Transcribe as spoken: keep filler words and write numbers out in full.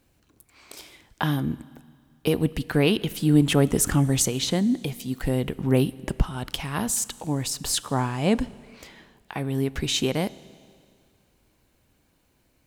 Um, it would be great if you enjoyed this conversation, if you could rate the podcast or subscribe. I really appreciate it.